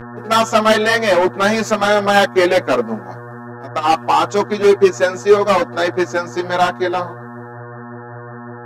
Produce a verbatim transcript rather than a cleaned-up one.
जितना समय लेंगे उतना ही समय में मैं अकेले कर दूंगा। तो आप पांचों की जो इफिशियंसी होगा उतना इफिशियंसी मेरा अकेला होगा।